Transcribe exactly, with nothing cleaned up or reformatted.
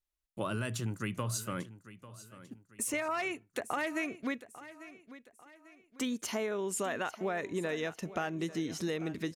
What a legendary boss fight. See, I I think with I think with I think details like that, where you know you have to bandage each limb individually.